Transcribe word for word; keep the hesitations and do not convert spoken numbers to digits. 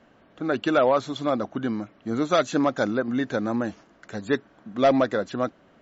tunda kila wasu suna da kudin ma yanzu sa ce maka lita na mai ka je black market a ce maka